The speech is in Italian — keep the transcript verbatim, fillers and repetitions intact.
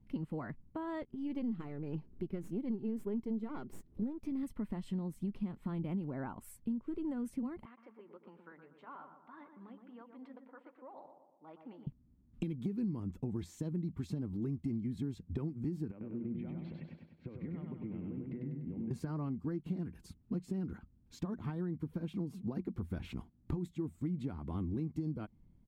looking for. But you didn't hire me because you didn't use LinkedIn Jobs. LinkedIn has professionals you can't find anywhere else, including those who aren't actively looking for a new job, but might be open to the perfect role, like me. In a given month, over seventy percent of LinkedIn users don't visit other leading job sites. So if you're not looking on LinkedIn, you'll miss out on great candidates like Sandra. Start hiring professionals like a professional. Post your free job on LinkedIn dot com.